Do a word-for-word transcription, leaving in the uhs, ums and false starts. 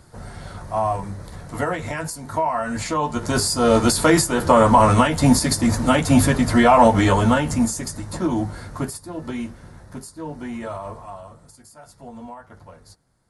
Um, a very handsome car, and it showed that this uh, this facelift on a, on a nineteen fifty-three automobile in nineteen sixty-two could still be could still be uh, uh, successful in the marketplace.